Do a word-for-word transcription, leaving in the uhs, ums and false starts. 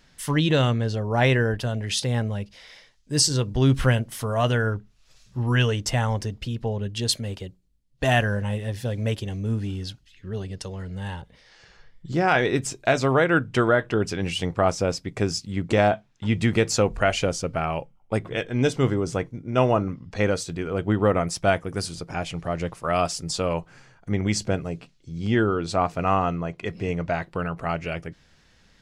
freedom as a writer to understand, like, this is a blueprint for other really talented people to just make it better. And I, I feel like making a movie is, you really get to learn that. Yeah, it's, as a writer director, it's an interesting process because you get you do get so precious about, like, and this movie was like, no one paid us to do that. Like, we wrote on spec, like, this was a passion project for us. And so, I mean, we spent like years off and on, like, it being a back burner project. Like,